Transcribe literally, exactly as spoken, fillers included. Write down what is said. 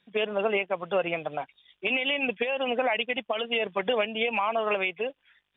பேருந்துகள் இயக்கப்பட்டு வருகின்றன. இந்நிலையில் இந்த பேருந்துகள் அடிக்கடி பழுது ஏற்பட்டு வண்டியை மாணவர்களை வைத்து